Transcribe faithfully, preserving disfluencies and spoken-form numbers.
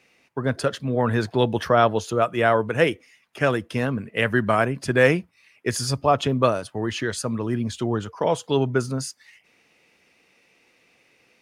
We're going to touch more on his global travels throughout the hour. But hey, Kelly, Kim, and everybody, today it's the Supply Chain Buzz, where we share some of the leading stories across global business